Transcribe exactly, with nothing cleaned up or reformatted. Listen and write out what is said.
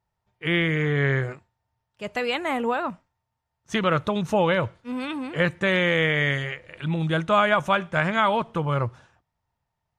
Eh, que este viernes es el juego. Sí, pero esto es un fogueo. Uh-huh, uh-huh. Este, el mundial todavía falta, es en agosto, pero